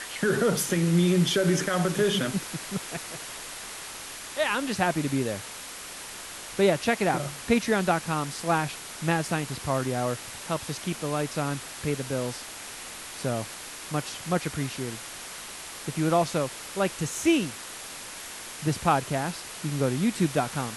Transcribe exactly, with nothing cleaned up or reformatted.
You're hosting me and Chubby's competition. Yeah, I'm just happy to be there. But yeah, check it out. Yeah. Patreon.com slash Mad Scientist Party Hour. Helps us keep the lights on, pay the bills. So, much, much appreciated. If you would also like to see this podcast, you can go to YouTube.com